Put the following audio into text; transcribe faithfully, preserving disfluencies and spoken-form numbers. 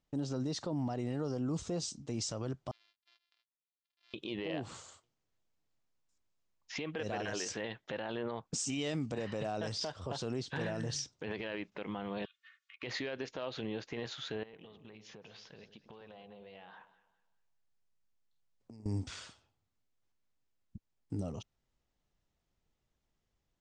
Tienes del disco Marinero de Luces de Isabel Pa. Idea. Uf. Siempre Perales. Perales, ¿eh? Perales no. Siempre Perales. José Luis Perales. Pensé que era Víctor Manuel. ¿En qué ciudad de Estados Unidos tiene su sede los Blazers, el equipo de la N B A? Mm, No lo sé.